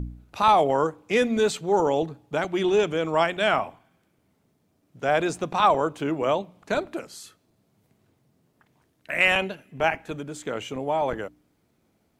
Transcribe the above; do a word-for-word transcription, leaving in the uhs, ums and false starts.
power in this world that we live in right now. That is the power to, well, tempt us. And back to the discussion a while ago.